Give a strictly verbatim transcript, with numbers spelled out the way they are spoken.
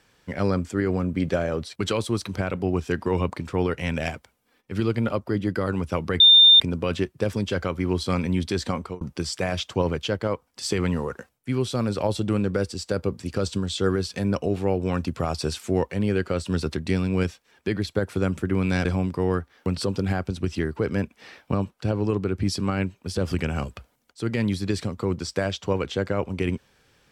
L M three oh one B diodes, which also is compatible with their GrowHub controller and app. If you're looking to upgrade your garden without breaking the budget, definitely check out VivoSun and use discount code the stash twelve at checkout to save on your order. VivoSun is also doing their best to step up the customer service and the overall warranty process for any of their customers that they're dealing with. Big respect for them for doing that. A home grower, when something happens with your equipment, well, to have a little bit of peace of mind, it's definitely going to help. So again, use the discount code the stash twelve at checkout when getting